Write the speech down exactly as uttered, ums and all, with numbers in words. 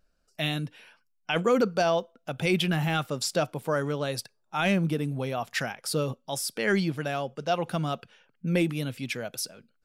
And I wrote about a page and a half of stuff before I realized I am getting way off track. So I'll spare you for now, but that'll come up maybe in a future episode.